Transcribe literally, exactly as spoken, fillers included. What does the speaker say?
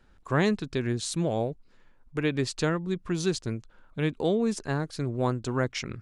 Granted, it is small, but it is terribly persistent, and it always acts in one direction.